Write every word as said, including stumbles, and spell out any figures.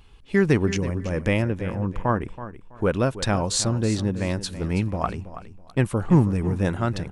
Here they were joined by a band of their own party, who had left Taos some days in advance of the main body, and for whom they were then hunting.